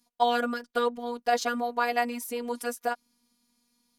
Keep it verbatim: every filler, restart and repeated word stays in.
मोर मात तो भोवतश्या मोबायलांनी सिमूच आसता.